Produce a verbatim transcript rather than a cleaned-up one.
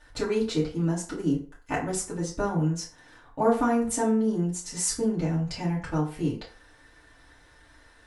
To reach it he must leap, at risk of his bones, or find some means to swing down ten or twelve feet.